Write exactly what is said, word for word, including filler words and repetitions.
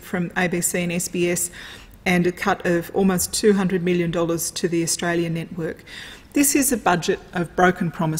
from A B C and S B S, and a cut of almost two hundred million dollars to the Australian network. This is a budget of broken promises.